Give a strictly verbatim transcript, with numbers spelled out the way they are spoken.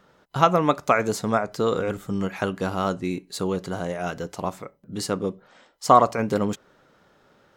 هذا المقطع إذا سمعته اعرف إنه الحلقة هذه سويت لها إعادة رفع بسبب صارت عندنا مش...